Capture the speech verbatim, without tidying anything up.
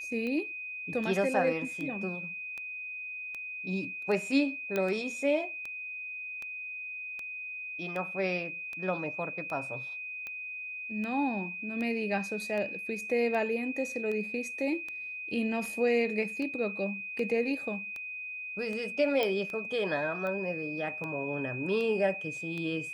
Sí, Y quiero tomaste la saber si decisión. tú... Y pues sí, lo hice y no fue lo mejor que pasó. No, no me digas, o sea, fuiste valiente, se lo dijiste y no fue recíproco. ¿Qué te dijo? Pues es que me dijo que nada más me veía como una amiga, que sí,